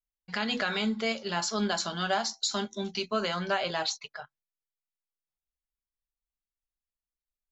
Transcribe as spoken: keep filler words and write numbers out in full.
Mecánicamente, las ondas sonoras son un tipo de onda elástica.